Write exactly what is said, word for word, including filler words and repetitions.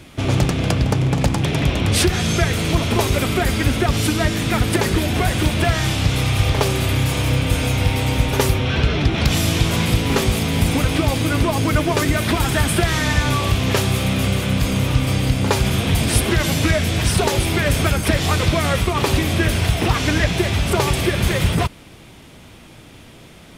Checkmate, wanna fuck in the fake and it's never too late. Gotta take on, break on down. When I go for the rock, when the warrior cries that sound. Spirit flip, soul spirits, meditate on the word, fuck keep this apocalyptic, song skip it.